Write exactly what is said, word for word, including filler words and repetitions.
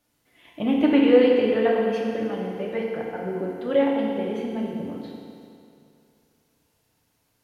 En este periodo integró la Comisión Permanente de Pesca, Acuicultura e Intereses Marítimos.